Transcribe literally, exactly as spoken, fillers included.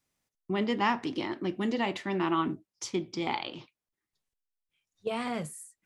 when did that begin? Like, when did I turn that on? Today? Yes.